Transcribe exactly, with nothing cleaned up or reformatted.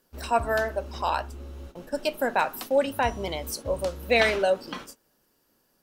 cover the pot and cook it for about forty-five minutes over very low heat.